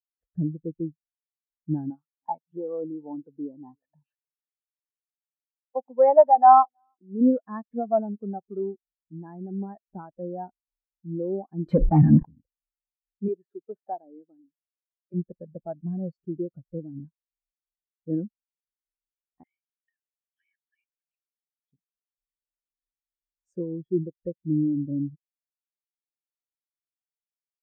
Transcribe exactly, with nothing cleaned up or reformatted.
Kanjupeti, Nana, I really want to be an actor. ఒకవేళ గన మీరు యాక్టర్ అవ్వాలనుకున్నప్పుడు నాయనమ్మ తాతయ్య లో అని చెప్పారనుకోండి, మీరు సూపర్ స్టార్ అయ్యేవాడిని. ఇంత పెద్ద పద్మాలయ స్టూడియో కట్టేవాడిని. నేను so he looked at me and then